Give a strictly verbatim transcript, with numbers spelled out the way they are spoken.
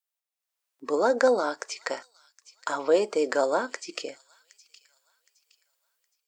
Была галактика, а в этой галактике